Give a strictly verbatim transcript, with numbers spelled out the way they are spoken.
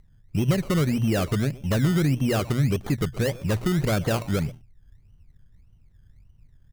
விமர்சன ரீதியாகவும் வணிக ரீதியாகவும் வெற்றி பெற்ற வசூல் ராஜா எம்